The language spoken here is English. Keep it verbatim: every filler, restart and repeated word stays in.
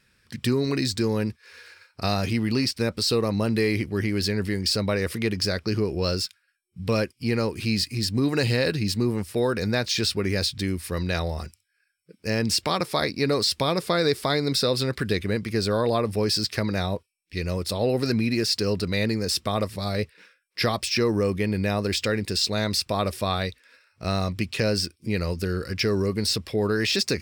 doing what he's doing. Uh, he released an episode on Monday where he was interviewing somebody. I forget exactly who it was, but you know, he's, he's moving ahead, he's moving forward, and that's just what he has to do from now on. And Spotify, you know, Spotify, they find themselves in a predicament because there are a lot of voices coming out. You know, it's all over the media still demanding that Spotify drops Joe Rogan. And now they're starting to slam Spotify uh, because, you know, they're a Joe Rogan supporter. It's just a